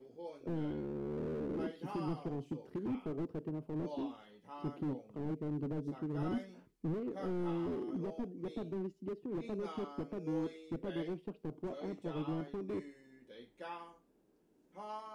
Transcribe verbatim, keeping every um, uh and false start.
Euh, qui fait différencier privés pour retraiter l'information, ce qui est un travail quand même de base de tout journaliste. Mais euh, il n'y a pas, il n'y a pas d'investigation, il n'y a pas d'enquête, il n'y a pas de, il n'y a pas de recherche d'un point A pour arriver à un point B.